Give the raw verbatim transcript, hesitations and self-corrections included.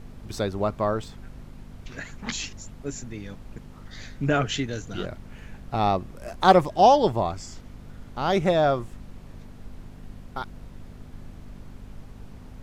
besides wet bars? Jeez, listen to you. No, she does not. Yeah. Um, out of all of us, I have... I,